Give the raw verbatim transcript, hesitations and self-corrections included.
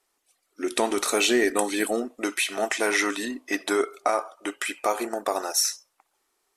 Le temps de trajet est d'environ depuis Mantes-la-Jolie et de à depuis Paris-Montparnasse.